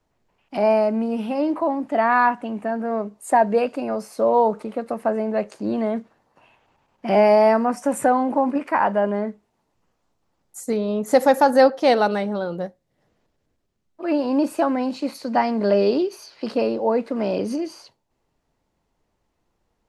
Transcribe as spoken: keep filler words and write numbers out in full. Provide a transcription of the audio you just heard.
é, me reencontrar, tentando saber quem eu sou, o que que eu tô fazendo aqui, né? É uma situação complicada, né? Sim. Você foi fazer o que lá na Irlanda? Fui inicialmente estudar inglês, fiquei oito meses.